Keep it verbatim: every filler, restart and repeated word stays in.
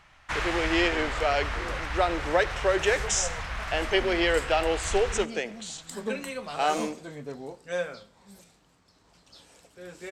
People here who've uh, run great projects, and people here have done all sorts of things. Um,